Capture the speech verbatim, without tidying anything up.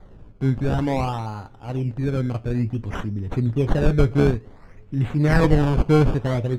continuiamo a, a riempire il martello il più possibile. Cioè, mi piacerebbe che il finale delle risposte tra la